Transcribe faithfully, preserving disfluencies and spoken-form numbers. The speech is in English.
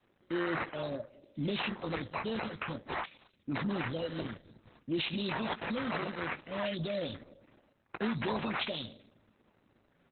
is a mission of a penitence, which means right now, which means this cleansing is ongoing. It doesn't stop.